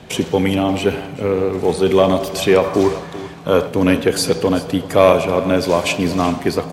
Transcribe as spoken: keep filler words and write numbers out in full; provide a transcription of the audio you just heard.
Připomínám, že vozidla nad tři a půl tuny, těch se to netýká, žádné zvláštní známky za